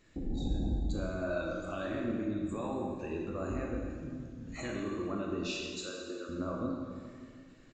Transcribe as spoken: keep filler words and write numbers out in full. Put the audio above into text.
And uh, I haven't been involved there, but I have had a look at one of their sheds over there in Melbourne.